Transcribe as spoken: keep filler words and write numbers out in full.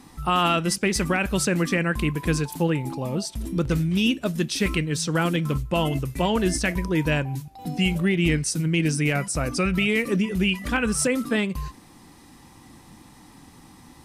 uh, the space of Radical Sandwich Anarchy because it's fully enclosed. But the meat of the chicken is surrounding the bone. The bone is technically then the ingredients and the meat is the outside. So it'd be the, the kind of the same thing.